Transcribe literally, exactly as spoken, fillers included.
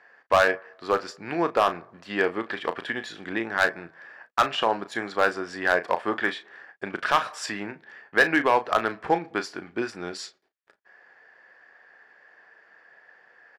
Weil du solltest nur dann dir wirklich Opportunities und Gelegenheiten anschauen, beziehungsweise sie halt auch wirklich in Betracht ziehen, wenn du überhaupt an einem Punkt bist im Business,